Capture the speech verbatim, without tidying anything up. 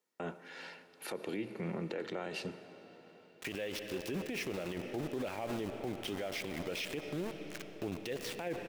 Fabriken und dergleichen. Vielleicht sind wir schon an dem Punkt oder haben den Punkt sogar schon überschritten und deshalb